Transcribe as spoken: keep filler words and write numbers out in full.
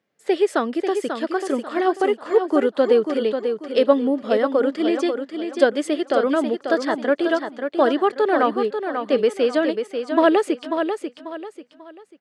ସେହି ସଙ୍ଗୀତ ଶିକ୍ଷକ ଶୃଙ୍ଖଳା ଉପରେ ଖୁବ୍ ଗୁରୁତ୍ୱ ଦେଉଥିଲେ ଏବଂ ମୁଁ ଭୟ କରୁଥିଲି ଯେ ଯଦି ସେହି ତରୁଣ ମୁକ୍ତ ଛାତ୍ରଟିର ପରିବର୍ତ୍ତନ ନ ହୁଏ ତେବେ ସେ ଜଣେ ଭଲ ଶିକ୍ଷକ।